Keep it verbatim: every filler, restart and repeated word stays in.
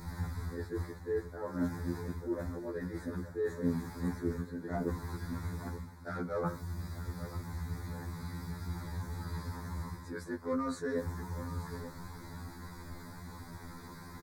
Eso que ustedes trabajan en cultura como le dicen ustedes en, en su centrado. ¿Algaba? Si usted conoce